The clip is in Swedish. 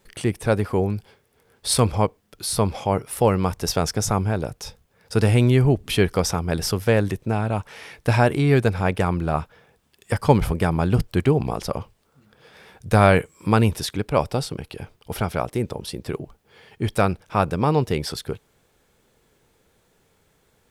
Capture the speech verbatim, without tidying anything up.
tradition som har, som har format det svenska samhället. Så det hänger ihop, kyrka och samhälle, så väldigt nära. Det här är ju den här gamla, jag kommer från gammal lutherdom alltså, där man inte skulle prata så mycket, och framförallt inte om sin tro. Utan hade man någonting så skulle